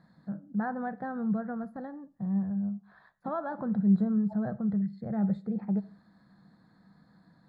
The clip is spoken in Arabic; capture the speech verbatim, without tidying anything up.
بعد ما ارجع من بره مثلا، آه، سواء بقى كنت في الجيم، سواء كنت في الشارع بشتري حاجات